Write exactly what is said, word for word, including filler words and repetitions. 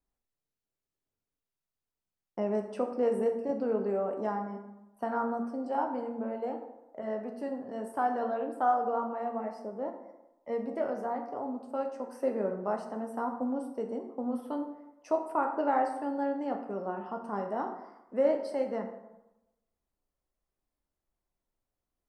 Evet, çok lezzetli duyuluyor. Yani sen anlatınca benim böyle e, bütün e, salyalarım salgılanmaya başladı. E, bir de özellikle o mutfağı çok seviyorum. Başta mesela humus dedin. Humusun çok farklı versiyonlarını yapıyorlar Hatay'da ve şeyde